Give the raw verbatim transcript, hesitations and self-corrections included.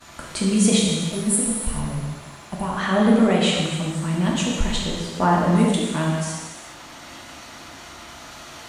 to musicians in the sixth poem about how liberation from financial pressures via the move to France